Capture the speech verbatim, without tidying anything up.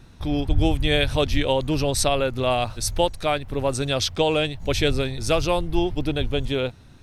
Tu głównie chodzi o dużą salę dla spotkań, prowadzenia szkoleń, posiedzeń zarządu. Budynek będzie